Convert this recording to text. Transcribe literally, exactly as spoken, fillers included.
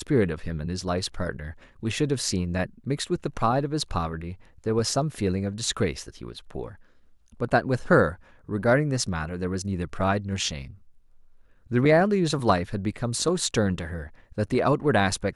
spirit of him and his life's partner, we should have seen that, mixed with the pride of his poverty, there was some feeling of disgrace that he was poor, but that with her, regarding this matter, there was neither pride nor shame. The realities of life had become so stern to her that the outward aspect